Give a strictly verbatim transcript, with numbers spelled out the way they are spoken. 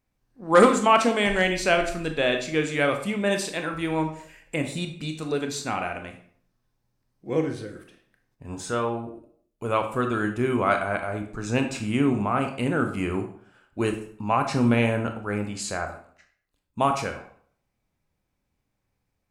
rose Macho Man Randy Savage from the dead. She goes, you have a few minutes to interview him, and he beat the living snot out of me. Well deserved. And so, without further ado, I, I, I present to you my interview with Macho Man Randy Savage. Macho.